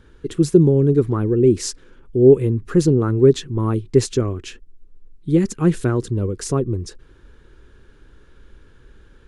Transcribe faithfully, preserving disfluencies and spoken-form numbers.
It was the morning of my release, or in prison language, my discharge. Yet I felt no excitement.